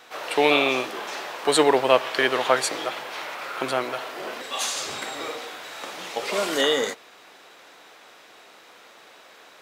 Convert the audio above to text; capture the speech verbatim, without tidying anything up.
좋은 모습으로 보답드리도록 하겠습니다. 감사합니다. 어, 피났네.